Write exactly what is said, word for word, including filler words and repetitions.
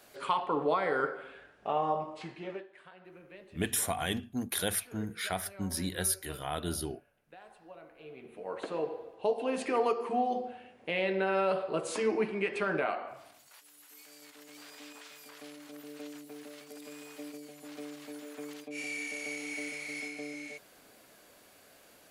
Mit vereinten Kräften schafften sie es gerade so.